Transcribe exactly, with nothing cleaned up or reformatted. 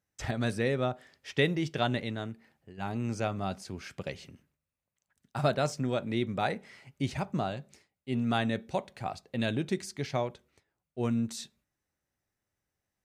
einmal selber ständig dran erinnern, langsamer zu sprechen. Aber das nur nebenbei. Ich habe mal in meine Podcast Analytics geschaut und